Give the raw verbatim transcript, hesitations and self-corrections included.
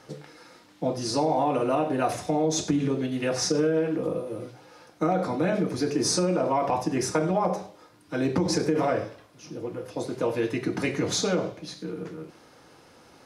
en disant « Oh là là, mais la France, pays de l'homme universel, euh, hein, quand même, vous êtes les seuls à avoir un parti d'extrême droite. » À l'époque, c'était vrai. Je veux dire, la France n'était en vérité que précurseur, puisque